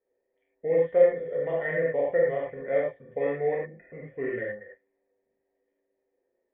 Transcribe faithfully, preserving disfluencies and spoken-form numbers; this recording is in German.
Ostern ist immer eine Woche nach dem ersten Vollmond im Frühling.